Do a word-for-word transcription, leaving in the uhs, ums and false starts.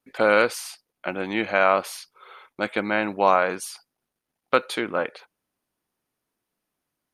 purse and a new house make a man wise, but too late.